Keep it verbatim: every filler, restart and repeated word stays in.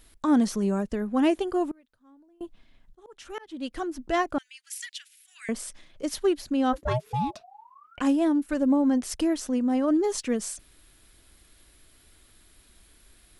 Honestly, Arthur, when I think over it calmly, the whole tragedy comes back on me with such a force, it sweeps me off my feet. I am, for the moment, scarcely my own mistress.